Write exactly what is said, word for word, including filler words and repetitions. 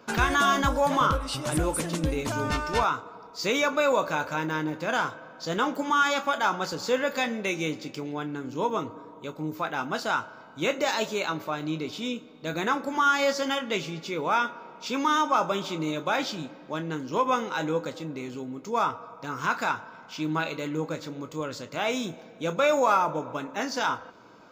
Kakana na goma a lokacin da ya zo mutuwa sai ya baiwa kakana na tara, sannan kuma ya faɗa masa sirrikan da ke cikin wannan zoben, ya kuma faɗa masa yadda ake amfani da shi. Daga nan kuma ya sanar da shi cewa shi ma baban shi ne ya bashi wannan zoben a lokacin da ya zo mutuwa, don haka shi ma idan lokacin mutuwarsa ta yi ya baiwa babban ɗansa